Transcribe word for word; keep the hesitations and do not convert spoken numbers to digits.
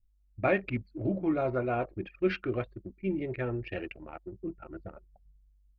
Bald gibt's Rucola-Salat mit frisch gerösteten Pinienkernen, Cherrytomaten und Parmesan.